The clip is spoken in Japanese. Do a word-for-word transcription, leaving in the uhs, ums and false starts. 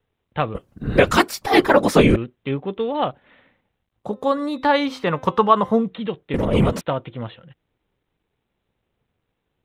多分。勝ちたいからこそ言うっていうことは、ここに対しての言葉の本気度っていうのが今伝わってきましたよね。